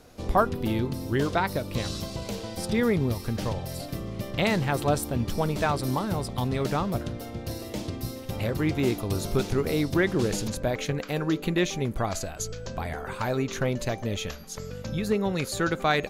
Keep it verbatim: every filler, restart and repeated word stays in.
park view rear backup camera, steering wheel controls, and has less than twenty thousand miles on the odometer. Every vehicle is put through a rigorous inspection and reconditioning process by our highly trained technicians, using only certified